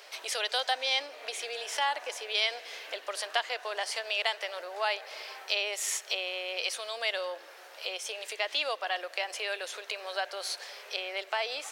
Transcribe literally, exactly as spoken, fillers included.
Y sobre todo también visibilizar que si bien el porcentaje de población migrante en Uruguay es, eh, es un número eh, significativo para lo que han sido los últimos datos eh, del país,